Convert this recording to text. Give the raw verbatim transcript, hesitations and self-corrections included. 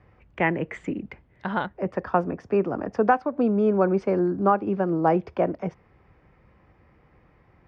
can exceed. Uh-huh. It's a cosmic speed limit. So that's what we mean when we say not even light can